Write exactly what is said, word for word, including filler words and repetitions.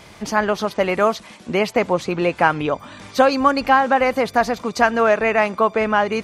Piensan los hosteleros de este posible cambio. Soy Mónica Álvarez, estás escuchando Herrera en COPE Madrid.